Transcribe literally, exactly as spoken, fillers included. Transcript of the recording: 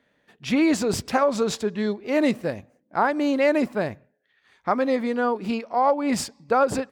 Jesus tells us to do anything. I mean anything. How many of you know He always does it